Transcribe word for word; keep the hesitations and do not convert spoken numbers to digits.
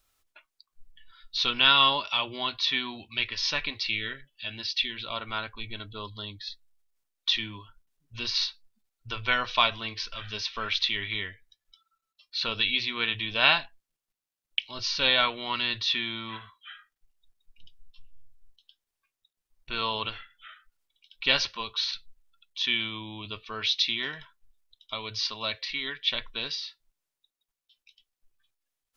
So now I want to make a second tier, and this tier is automatically going to build links to this, the verified links of this first tier here. So the easy way to do that, let's say I wanted to build guest books to the first tier. I would select here, check this,